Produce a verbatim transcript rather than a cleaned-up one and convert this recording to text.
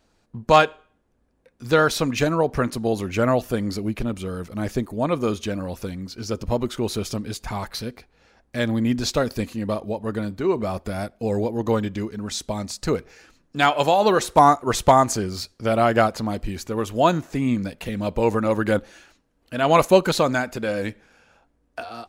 But there are some general principles or general things that we can observe. And I think one of those general things is that the public school system is toxic, and we need to start thinking about what we're going to do about that, or what we're going to do in response to it. Now, of all the resp- responses that I got to my piece, there was one theme that came up over and over again, and I want to focus on that today. Uh,